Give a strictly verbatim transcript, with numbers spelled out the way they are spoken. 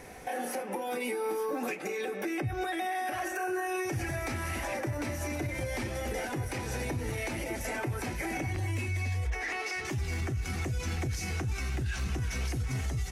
с собою, хоть нелюбимые. Остановись, это насилие. Прямо скажи мне, тему закрыли.